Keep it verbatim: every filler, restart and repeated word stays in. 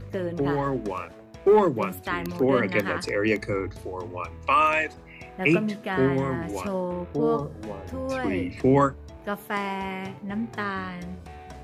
เกินค่ะ four one four one three four again that's area code four one five แล้วก็มีการโชว์พวกถ้วยกาแฟน้ำตาล